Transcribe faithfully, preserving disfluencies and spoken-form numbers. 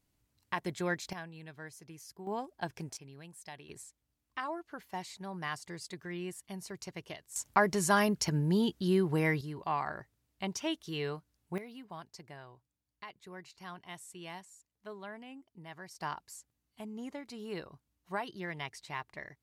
at the Georgetown University School of Continuing Studies. Our professional master's degrees and certificates are designed to meet you where you are and take you where you want to go. At Georgetown S C S, the learning never stops, and neither do you. Write your next chapter